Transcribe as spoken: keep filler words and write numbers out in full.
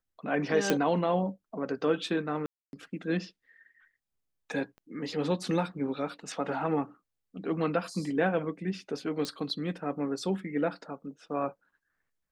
Und eigentlich heißt er Ja. Nau Nau, aber der deutsche Name ist Friedrich. Der hat mich immer so zum Lachen gebracht, das war der Hammer. Und irgendwann dachten die Lehrer wirklich, dass wir irgendwas konsumiert haben, weil wir so viel gelacht haben. Das war